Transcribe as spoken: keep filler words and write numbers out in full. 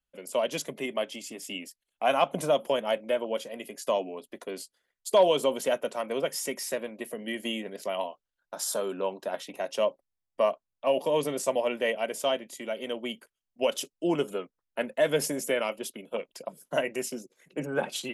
So I just completed my G C S Es. And up until that point, I'd never watched anything Star Wars because Star Wars, obviously, at the time, there was like six, seven different movies. And it's like, oh, that's so long to actually catch up. But I was on a summer holiday. I decided to, like, in a week, watch all of them. And ever since then, I've just been hooked. I'm like, this is this is actually